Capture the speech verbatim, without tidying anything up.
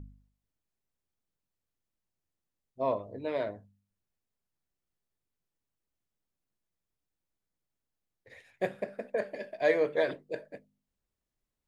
اه انما ايوه فعلا.